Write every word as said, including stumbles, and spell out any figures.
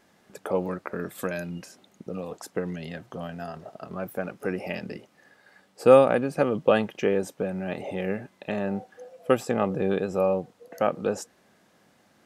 the coworker, friend, little experiment you have going on. Um, I found it pretty handy. So I just have a blank J S bin right here, and first thing I'll do is I'll drop this